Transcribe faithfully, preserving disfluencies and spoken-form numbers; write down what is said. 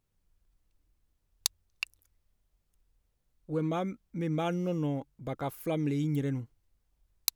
Wema memang nono bakaflam lei nyerenu.